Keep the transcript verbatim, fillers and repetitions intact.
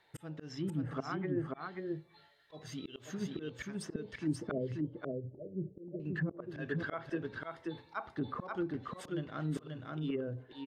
Fantasie, die Frage, die Frage, ob sie ihre Füße, ihre Füße plötzlich als eigenständigen Körperteil betrachtet, betrachtet, abgekoppelt, gekoppelt an ihr